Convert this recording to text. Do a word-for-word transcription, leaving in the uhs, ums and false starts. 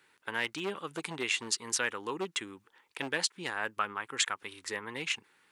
An idea of the conditions inside a loaded tube can best be had by microscopic examination.